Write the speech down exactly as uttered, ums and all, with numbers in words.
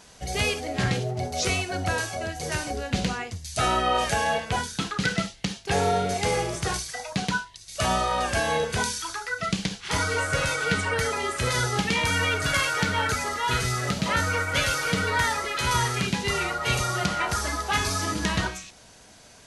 Save the night, shame about the sunburned wife. Tom Kenny stuck forever. Have you seen his ruby silver earrings? Take a note of us. Have you seen his lovely body? Do you think we'll have some fun tonight?